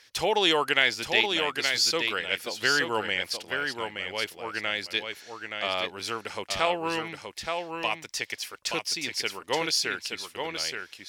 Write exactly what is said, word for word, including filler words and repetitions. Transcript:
Totally organized the totally date organized night. This was so great. Night. I felt very so romanced. Very romantic. My wife organized it. Wife organized uh, it. Reserved a hotel uh, room. Reserved a hotel room. Bought the tickets for Tootsie and said we're going to Syracuse. We're going to Syracuse.